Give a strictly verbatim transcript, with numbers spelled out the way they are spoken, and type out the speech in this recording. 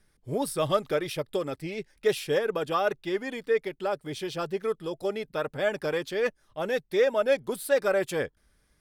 હું સહન કરી શકતો નથી કે શેરબજાર કેવી રીતે કેટલાક વિશેષાધિકૃત લોકોની તરફેણ કરે છે અને તે મને ગુસ્સે કરે છે.